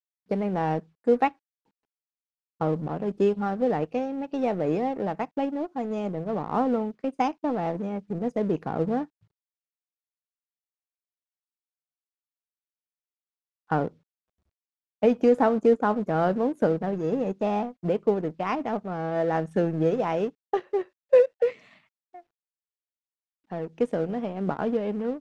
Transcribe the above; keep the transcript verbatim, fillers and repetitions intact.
cho nên là cứ vắt ừ, bỏ đồ chiên thôi, với lại cái mấy cái gia vị á là vắt lấy nước thôi nha, đừng có bỏ luôn cái xác đó vào nha, thì nó sẽ bị cợn á. Ừ. Ê, chưa xong, chưa xong, trời ơi, món sườn đâu dễ vậy cha, để cua được gái đâu mà làm sườn dễ vậy. Ừ, cái sườn đó thì em bỏ vô em nướng.